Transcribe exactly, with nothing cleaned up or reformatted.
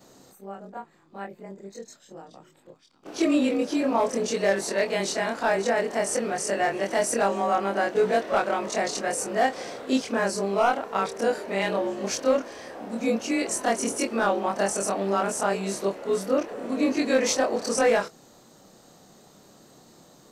da maarifləndirici çıxışlar baş tutdu. iki min iyirmi iki iyirmi altıncı illər üzrə gənclərin xarici ali təhsil müəssisələrində təhsil almalarına da dövlət proqramı çərçivəsində ilk məzunlar artıq müəyyən olunmuşdur. Bugünkü statistik məlumata əsasən onların sayı yüz doqquzdur. Bugünkü görüşdə otuza yaxın